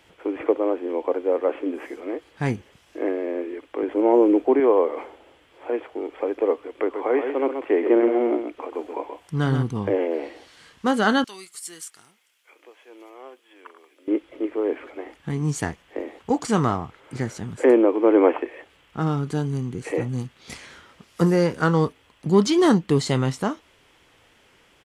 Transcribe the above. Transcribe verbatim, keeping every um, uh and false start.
それで仕方なしに別れたらしいんですけどね、はい、えー、やっぱりその後残りは催促されたらやっぱり返さなくちゃいけないものかどうか。なるほど、えー、まずあなたおいくつですか？私はななじゅうにくらいですかね。はい、にさい、えー、奥様はいらっしゃいますか？えー、亡くなりまして。ああ、残念でしたね、えー、で、あのご次男っておっしゃいました？